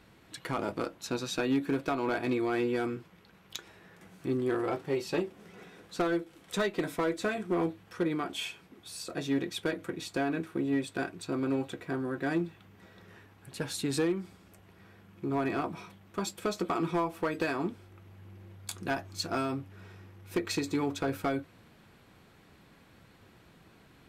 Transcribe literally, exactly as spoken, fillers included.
to colour, but as I say, you could have done all that anyway um, in your uh, P C. So taking a photo, well, pretty much as you would expect, pretty standard. We used that uh, Minolta camera again. Adjust your zoom, line it up, press, press the button halfway down. That um, fixes the autofocus.